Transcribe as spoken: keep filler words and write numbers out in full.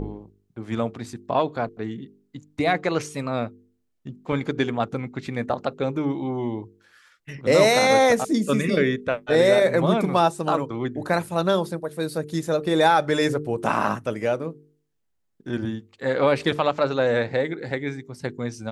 do vilão principal, cara, e, e tem aquela cena icônica dele matando o Continental, tacando o... Não, é, cara, sim, sim, sim. Aí, tá é, é mano, muito massa, tá mano. Doido. O cara fala, não, você não pode fazer isso aqui, sei lá o que ele, ah, beleza, pô, tá, tá ligado? Ele, é, eu acho que ele fala a frase lá, é regra, regras e consequências, né?